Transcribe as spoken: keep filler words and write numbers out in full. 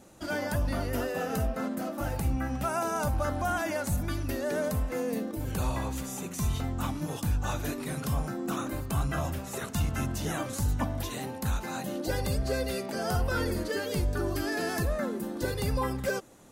Love, sexy, amour avec un grand A, en or, serti des diams. Jen Cavalli, Jenny, Jenny Cavalli, Jenny Touré, Jenny mon cœur.